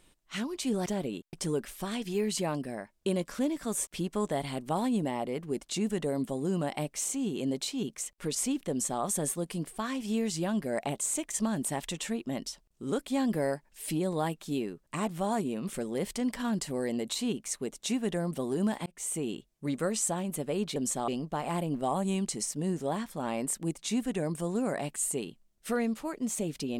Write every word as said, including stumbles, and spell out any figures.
How would you like Study to look five years younger? In a clinical, people that had volume added with Juvederm Voluma X C in the cheeks perceived themselves as looking five years younger at six months after treatment. Look younger, feel like you. Add volume for lift and contour in the cheeks with Juvederm Voluma X C. Reverse signs of age themselves by adding volume to smooth laugh lines with Juvederm Volure X C. For important safety and